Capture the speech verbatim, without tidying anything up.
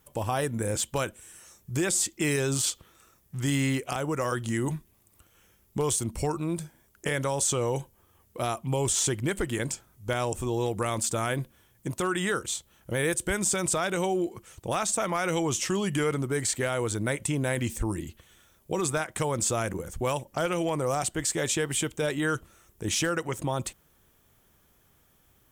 behind this, but this is the, I would argue, most important and also uh, most significant battle for the Little Brown Stein in thirty years. I mean, it's been since Idaho. The last time Idaho was truly good in the Big Sky was in nineteen ninety-three. What does that coincide with? Well, Idaho won their last Big Sky championship that year. They shared it with Montana.